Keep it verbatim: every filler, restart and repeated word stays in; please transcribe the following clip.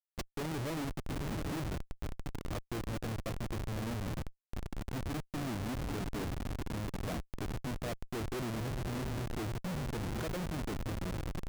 Cada um tem